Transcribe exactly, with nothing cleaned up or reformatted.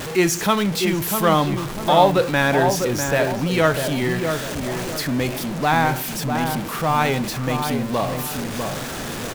is coming to you from All That Matters Is That We Are Here to make you laugh, to make you cry, and to make you love.